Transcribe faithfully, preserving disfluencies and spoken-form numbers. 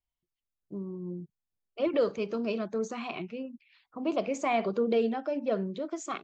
Ừm, nếu được thì tôi nghĩ là tôi sẽ hẹn cái, không biết là cái xe của tôi đi nó có dừng trước khách sạn